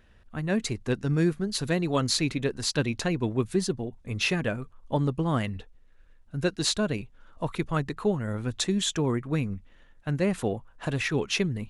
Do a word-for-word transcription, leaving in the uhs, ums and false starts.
I noted that the movements of anyone seated at the study table were visible, in shadow, on the blind, and that the study occupied the corner of a two-storied wing, and therefore had a short chimney.